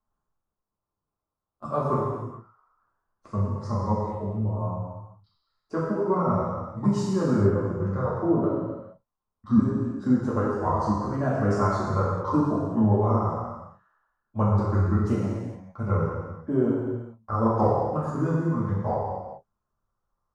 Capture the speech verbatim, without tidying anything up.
อ่ะสำสำสำหรับผมเหรอจะพูดว่าไม่เชื่อเลยอะผมไม่กล้าพูดอะคือคือจะไปขวาสุดก็ไม่น่าจะไปซ้ายสุดแต่คือผมกลัวว่ามันจะเป็นเรื่องจริงเข้าใจไหมคืออ่ะเราตอบมันคือเรื่องที่มันเป็นตอบ